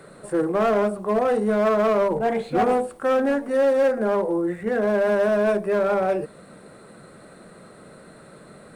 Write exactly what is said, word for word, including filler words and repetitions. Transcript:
Zmazgoją, Laska niedziela uziedal.